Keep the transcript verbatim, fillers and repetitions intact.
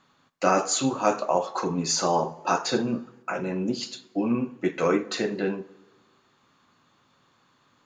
Dazu hat auch Kommissar Patten einen nicht unbedeutenden